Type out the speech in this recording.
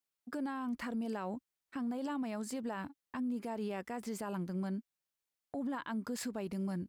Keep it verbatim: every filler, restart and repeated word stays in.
गोनांथार मेलाव थांनाय लामायाव जेब्ला आंनि गारिया गाज्रि जालांदोंमोन, अब्ला आं गोसो बायदोंमोन।